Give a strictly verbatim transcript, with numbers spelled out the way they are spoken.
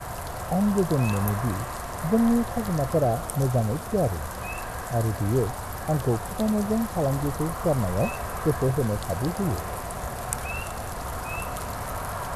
अंगजों मोनोदि जोंनि खाजोनाफोरा मोजाङै थियारि आरो बेयो आंखौ फुटानजों फालांगिखौ गारनायाव गोसो होनो खाबु होयो।